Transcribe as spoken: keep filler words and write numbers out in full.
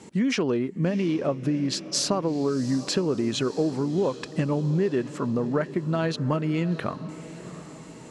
Usually, many of these subtler utilities are overlooked and omitted from the recognized money income.